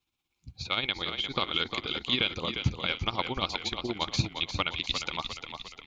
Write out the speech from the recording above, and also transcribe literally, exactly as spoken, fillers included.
See aine mõjub südamelöökidele kiirendavalt, ajab naha punaseks ja kuumaks ning paneb higistama.